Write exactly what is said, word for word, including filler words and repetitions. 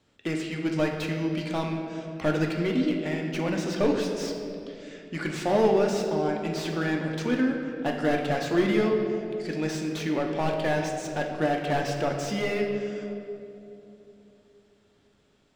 If you would like to become part of the committee and join us as hosts, you can follow us on Instagram or Twitter at GradCast Radio. You can listen to our podcasts at gradcast dot c a